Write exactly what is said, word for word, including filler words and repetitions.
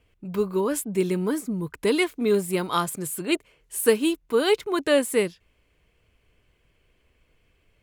بہٕ گوس دلہ منٛز مختلف میوزیم آسنہٕ سۭتۍ سیٚٹھاہ پٲٹھۍ متٲثر۔